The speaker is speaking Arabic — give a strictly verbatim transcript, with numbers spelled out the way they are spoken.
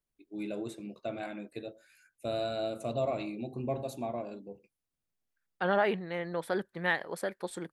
ويلوثوا المجتمع يعني وكده. ف... فده رأيي، ممكن برضه اسمع رأيك برضه. انا رايي ان إن وسائل الاجتماع وسائل التواصل